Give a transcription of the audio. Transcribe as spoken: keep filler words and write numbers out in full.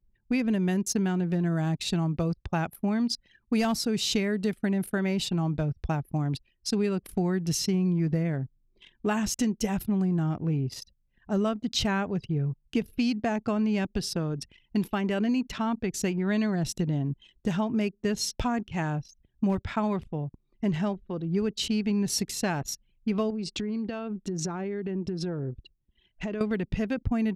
We have an immense amount of interaction on both platforms. We also share different information on both platforms, so we look forward to seeing you there. Last and definitely not least, I love to chat with you, give feedback on the episodes, and find out any topics that you're interested in to help make this podcast more powerful and helpful to you achieving the success you've always dreamed of, desired, and deserved. Head over to pivot point